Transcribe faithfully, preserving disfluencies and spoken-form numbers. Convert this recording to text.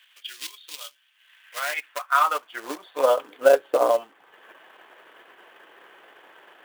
Jerusalem, right? For out of Jerusalem, let's um